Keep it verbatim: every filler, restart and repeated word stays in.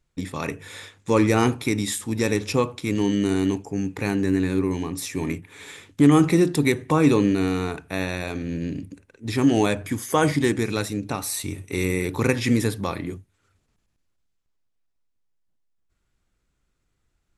di fare, voglia anche di studiare ciò che non, non comprende nelle loro mansioni. Mi hanno anche detto che Python eh, è, mm, diciamo, è più facile per la sintassi, e correggimi se sbaglio.